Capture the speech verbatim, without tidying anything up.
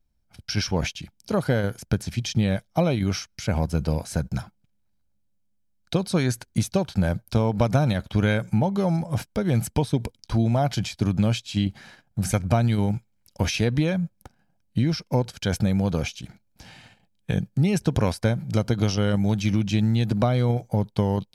w przyszłości. Trochę specyficznie, ale już przechodzę do sedna. To, co jest istotne, to badania, które mogą w pewien sposób tłumaczyć trudności w zadbaniu o siebie już od wczesnej młodości. Nie jest to proste, dlatego że młodzi ludzie nie dbają o to,